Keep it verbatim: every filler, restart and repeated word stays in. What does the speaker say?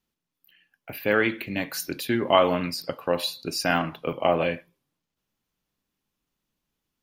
A ferry connects the two islands across the Sound of Islay.